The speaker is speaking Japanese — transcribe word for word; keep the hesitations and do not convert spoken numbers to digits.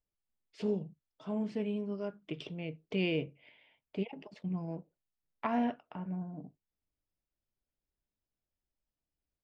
そう、カウンセリングがあって決めて、で、やっぱその、あ、あの、